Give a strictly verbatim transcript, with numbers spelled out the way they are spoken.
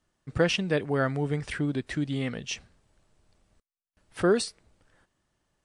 impression that we are moving through the two D image. First,